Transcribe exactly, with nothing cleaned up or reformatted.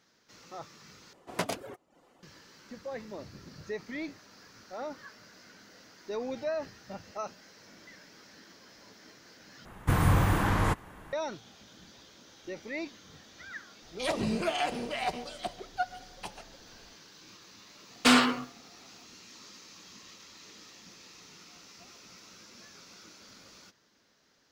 Ce faci, mă? Ți-e frig? Ha? Te udă? Ian, ți-e frig? Nu?